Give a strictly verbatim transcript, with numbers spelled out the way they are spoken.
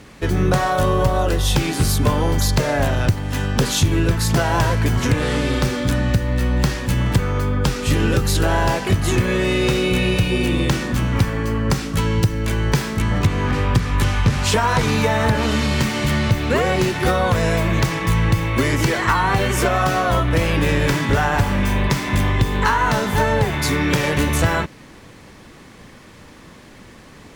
Sitting by the water, she's a smokestack, but she looks like a dream. She looks like a dream. Cheyenne, where you going? With your eyes all painted black. I've heard too many times.